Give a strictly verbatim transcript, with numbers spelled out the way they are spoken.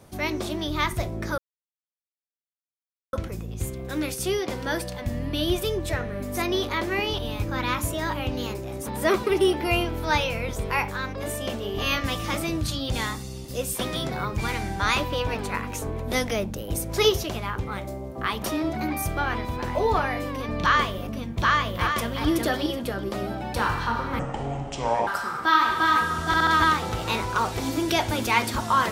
Friend Jimmy has it co-produced. And there's two of the most amazing drummers, Sonny Emery and Horacio Hernandez. So many great players are on the C D. And my cousin Gina is singing on one of my favorite tracks, The Good Days. Please check it out on iTunes and Spotify. Or you can buy it. You can buy it at w w w dot hop on my dot com. Buy, buy, buy. And I'll even get my dad to order